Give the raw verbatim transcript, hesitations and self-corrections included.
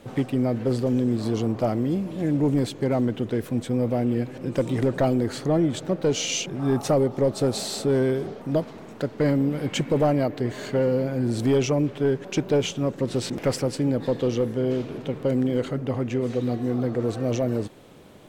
Opieki nad bezdomnymi zwierzętami. Głównie wspieramy tutaj funkcjonowanie takich lokalnych schronisk, no też cały proces, no, tak powiem, czipowania tych zwierząt, czy też no, proces kastracyjny po to, żeby, tak powiem, nie dochodziło do nadmiernego rozmnażania.